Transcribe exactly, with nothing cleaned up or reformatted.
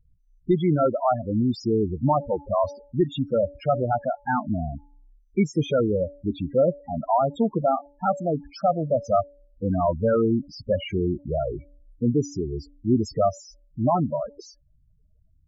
Did you know that I have a new series of my podcast, Richie Firth Travel Hacker, out now? It's the show where Richie Firth and I talk about how to make travel better in our very special way. In this series, we discuss Lime bikes.